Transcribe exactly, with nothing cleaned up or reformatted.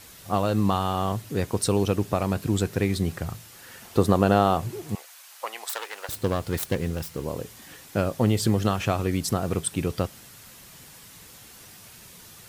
ale má jako celou řadu parametrů, ze kterých vzniká. To znamená, oni museli investovat, vy jste investovali. Oni si možná šáhli víc na evropský dotace.